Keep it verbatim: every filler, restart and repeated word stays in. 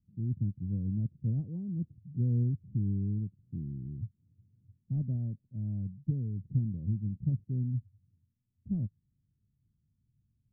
Okay, thank you very much for that one. Let's go to, let's see, how about uh, Dave Kendall? He's in Tustin, California.